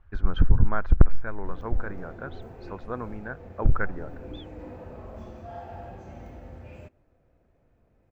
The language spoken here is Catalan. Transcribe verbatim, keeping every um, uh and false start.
organismes formats per cèl·lules eucariotes se'ls denomina eucariotes.